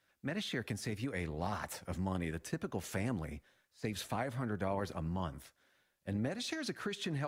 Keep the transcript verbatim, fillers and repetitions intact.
Medi-Share can save you a lot of money. The typical family saves five hundred dollars a month. And Medi-Share is a Christian health